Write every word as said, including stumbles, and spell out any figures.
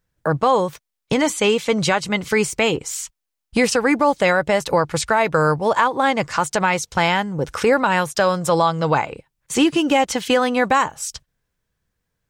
or both, in a safe and judgment-free space. Your Cerebral therapist or prescriber will outline a customized plan with clear milestones along the way, so you can get to feeling your best.